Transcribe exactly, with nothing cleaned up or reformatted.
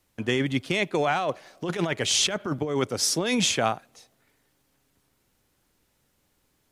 David. You can't go out looking like a shepherd boy with a slingshot.